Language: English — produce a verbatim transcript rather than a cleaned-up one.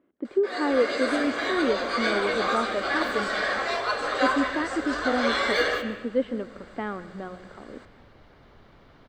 The two pirates were very curious to know what had brought their captain, but he sat with his head on his pillow in a position of profound melancholy.